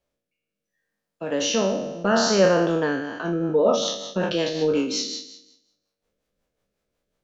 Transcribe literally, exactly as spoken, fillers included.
Per això va ser abandonada en un bosc perquè es morís.